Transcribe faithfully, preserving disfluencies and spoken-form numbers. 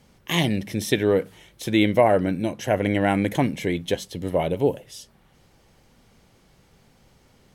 and considerate to the environment, not travelling around the country just to provide a voice.